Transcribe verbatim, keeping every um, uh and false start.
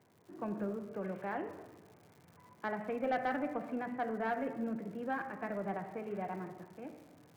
con producto local. A las seis de la tarde, cocina saludable y nutritiva a cargo de Araceli y de Ara Martagé.